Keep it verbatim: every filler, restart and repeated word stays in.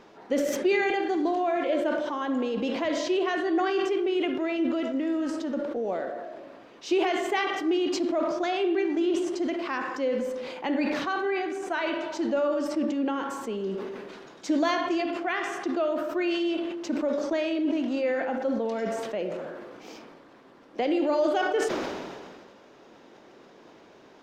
The Spirit of the Lord is upon me, because she has anointed me to bring good news to the poor. She has sent me to proclaim release to the captives and recovery of sight to those who do not see, to let the oppressed go free, to proclaim the year of the Lord's favor. Then he rolls up the